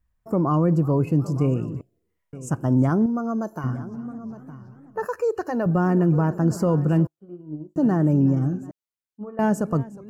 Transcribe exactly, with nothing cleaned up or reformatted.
From our devotion today, sa kanyang mga mata, nakakita ka na ba ng batang sobrang linis sa nanay niya mula sa pag